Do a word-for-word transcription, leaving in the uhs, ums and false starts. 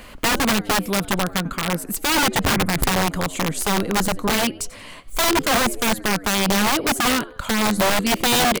Both of our kids love to work on cars. It's very much a part of our family culture, so it was a great thing for his first birthday. Now, it was not Cars movie themed.